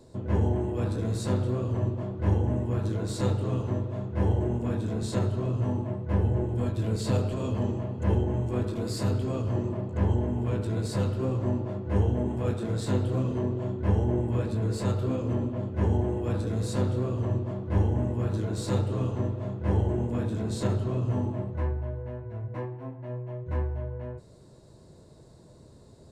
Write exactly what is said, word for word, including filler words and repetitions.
Om Vajra Sattva Hum, Om Vajra Sattva Hum, Om Vajra Sattva Hum, Om Vajra Sattva Hum, Om Vajra Sattva Hum, Om Vajra Sattva Hum, Om Vajra Sattva Hum, Om Vajra Sattva Hum, Om Vajra Sattva Hum, Om Vajra Sattva Hum, Om Vajra Sattva Hum.